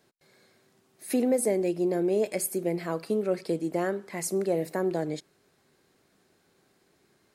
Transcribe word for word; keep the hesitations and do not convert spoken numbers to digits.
فیلم زندگی نامه استیون هاکینگ رو که دیدم تصمیم گرفتم دانش